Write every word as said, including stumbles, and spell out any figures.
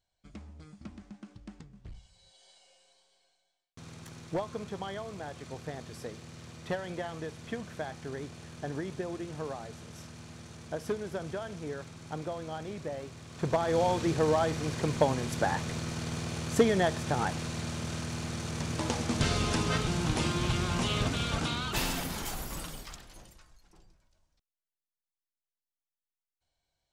Welcome to my own magical fantasy, tearing down this puke factory and rebuilding Horizons. As soon as I'm done here, I'm going on eBay to buy all the Horizons components back. See you next time.